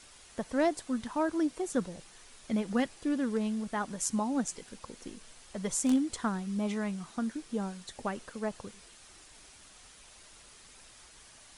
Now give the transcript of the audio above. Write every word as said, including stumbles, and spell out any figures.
The threads were hardly visible, and it went through the ring without the smallest difficulty, at the same time measuring a hundred yards quite correctly.